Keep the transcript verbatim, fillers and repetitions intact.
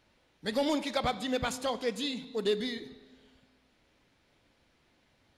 Mais il y a des gens qui sont capables de dire, mais pasteur te dit au début,